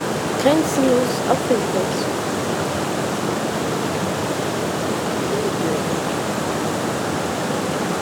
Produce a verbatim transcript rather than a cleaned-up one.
Grenzenlos erfindlich.